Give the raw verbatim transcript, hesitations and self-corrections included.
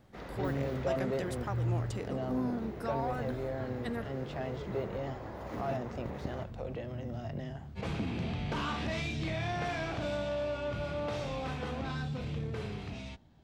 recorded. Like, I'm, there's probably more too. And, um, oh, God. And, and, and changed a bit, yeah. I don't think we sound like Toe Jam or anything like that now. I hate you!